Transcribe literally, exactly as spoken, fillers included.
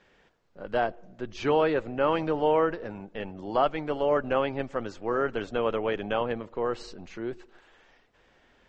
Uh, that the joy of knowing the Lord and, and loving the Lord, knowing Him from His Word, there's no other way to know Him, of course, in truth,